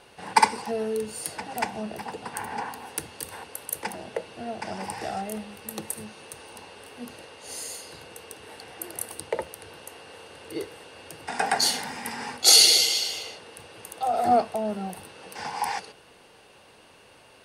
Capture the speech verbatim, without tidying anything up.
because I don't want to die. I don't want to die. Uh, oh no.